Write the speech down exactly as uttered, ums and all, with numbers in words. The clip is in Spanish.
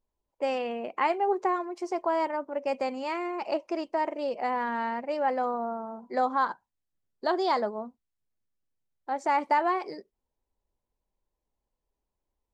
Este, a mí me gustaba mucho ese cuaderno porque tenía escrito arri- arriba los, los, ah, los diálogos. O sea, estaba,